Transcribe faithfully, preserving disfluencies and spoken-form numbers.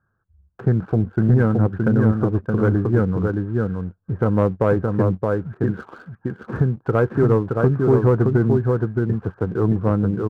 Kind funktionieren, habe ich dann irgendwie versucht zu realisieren und realisieren und ich sag mal bei ich sag mal bei Kind, kind drei, vier oder drei, vier wo ich heute bin, wo ich heute bin, ist das dann irgendwann